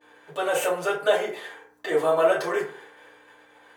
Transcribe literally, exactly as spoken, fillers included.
मला समजत नाही तेव्हा मला थोडी